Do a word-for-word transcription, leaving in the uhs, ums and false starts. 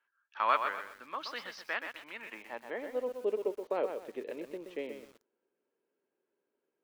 However, the mostly Hispanic community had very little political clout to get anything changed.